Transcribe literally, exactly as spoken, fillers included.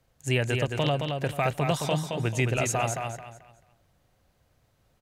زيادة الطلب ترفع التضخم وبتزيد الأسعار.